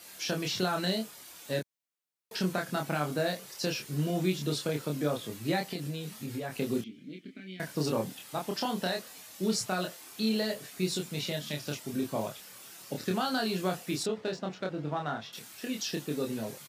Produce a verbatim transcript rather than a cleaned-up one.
przemyślany, o czym tak naprawdę chcesz mówić do swoich odbiorców, w jakie dni i w jakie godziny. I pytanie, jak to zrobić. Na początek ustal, ile wpisów miesięcznie chcesz publikować. Optymalna liczba wpisów to jest na przykład dwanaście, czyli trzy tygodniowe.